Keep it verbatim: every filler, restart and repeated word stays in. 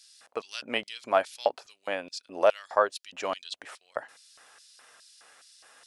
but let me give my fault to the winds, and let our hearts be joined as before.